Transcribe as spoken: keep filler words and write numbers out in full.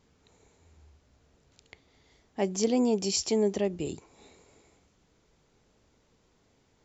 отделение десятины дробей